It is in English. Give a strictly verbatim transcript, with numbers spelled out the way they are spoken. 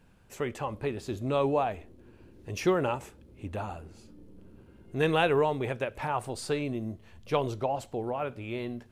Three times Peter says, no way. And sure enough, he does. And then later on, we have that powerful scene in John's Gospel right at the end